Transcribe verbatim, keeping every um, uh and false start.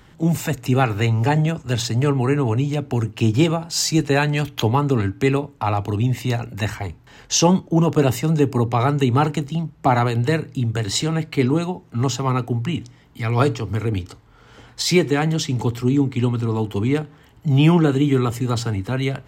Un festival de engaños del señor Moreno Bonilla porque lleva siete años tomándole el pelo a la provincia de Jaén. Son una operación de propaganda y marketing para vender inversiones que luego no se van a cumplir. Y a los hechos me remito. Siete años sin construir un kilómetro de autovía, ni un ladrillo en la ciudad sanitaria,